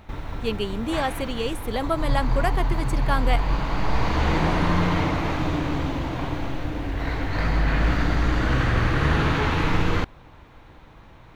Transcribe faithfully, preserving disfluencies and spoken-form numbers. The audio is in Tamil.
எங்க இந்தி ஆசிரியை சிலம்பம் எல்லாம் கூட கத்து வச்சிருக்காங்க.